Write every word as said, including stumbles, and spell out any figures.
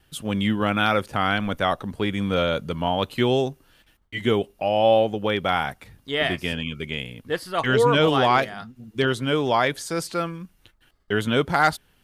when you run out of time without completing the, the molecule, you go all the way back yes. to the beginning of the game. This is a there's horrible no idea. There's no life system. There's no pass